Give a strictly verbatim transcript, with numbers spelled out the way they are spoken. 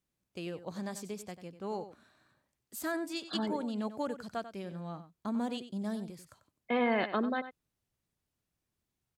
っていうお話でしたけど、さんじ以降に残る方っていうのはあまりいないんですか？ええあんまり